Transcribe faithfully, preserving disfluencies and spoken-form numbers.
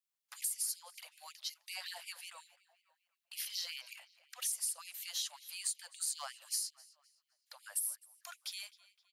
Por si só o tremor de terra revirou. Ifigênia, por si só e fechou a vista dos olhos. Thomas, por quê?